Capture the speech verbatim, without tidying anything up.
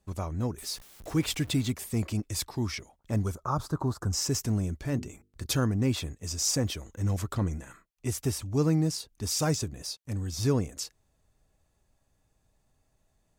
without notice. Quick strategic thinking is crucial, and with obstacles consistently impending, determination is essential in overcoming them. It's this willingness, decisiveness, and resilience